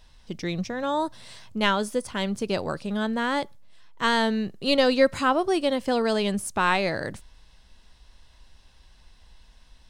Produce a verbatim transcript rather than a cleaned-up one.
to dream journal, now's the time to get working on that. Um, you know, you're probably going to feel really inspired.